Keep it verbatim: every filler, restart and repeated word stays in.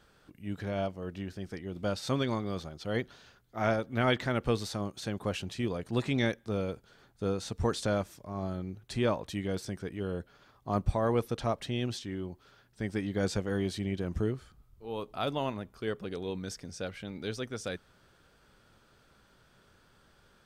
you could have, or do you think that you're the best? Something along those lines, right? Uh, now I'd kind of pose the same question to you. Like, looking at the the support staff on T L, do you guys think that you're on par with the top teams? Do you think that you guys have areas you need to improve? Well, I'd want to like clear up like a little misconception. There's like this idea